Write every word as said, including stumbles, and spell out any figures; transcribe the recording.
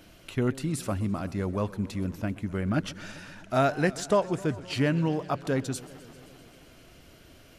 Securities. Fahim Adia, welcome to you and thank you very much. Uh, let's start with a general update as